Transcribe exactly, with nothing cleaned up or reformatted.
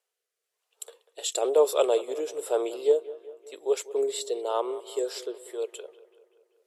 Er stammte aus einer jüdischen Familie, die ursprünglich den Namen Hirschl führte.